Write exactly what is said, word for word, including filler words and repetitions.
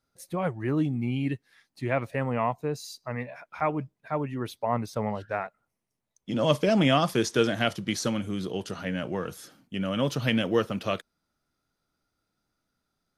do I really need to have a family office? I mean, how would how would you respond to someone like that? You know, a family office doesn't have to be someone who's ultra high net worth. You know, an ultra high net worth, I'm talking